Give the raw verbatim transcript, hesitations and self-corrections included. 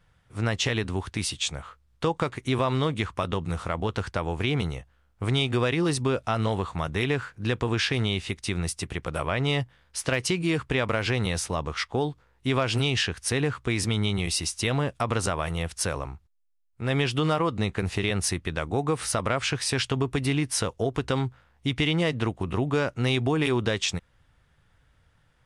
В начале двухтысячных, то, как и во многих подобных работах того времени, в ней говорилось бы о новых моделях для повышения эффективности преподавания, стратегиях преображения слабых школ и важнейших целях по изменению системы образования в целом. На международной конференции педагогов, собравшихся, чтобы поделиться опытом и перенять друг у друга наиболее удачные